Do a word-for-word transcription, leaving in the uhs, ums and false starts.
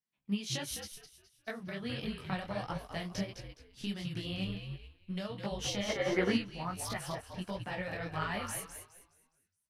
And he's just a really incredible, authentic human being. No bullshit, really wants to help people better their lives.